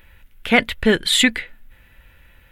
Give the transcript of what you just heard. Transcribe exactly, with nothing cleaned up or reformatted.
Candpæd Psyk